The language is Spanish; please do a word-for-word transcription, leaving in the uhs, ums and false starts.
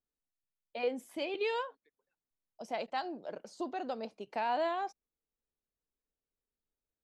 ¿En serio? O sea, están súper domesticadas.